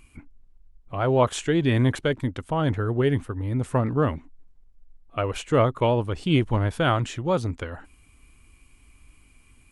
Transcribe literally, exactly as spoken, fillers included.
I walked straight in, expecting to find her waiting for me in the front room. I was struck all of a heap when I found she wasn't there.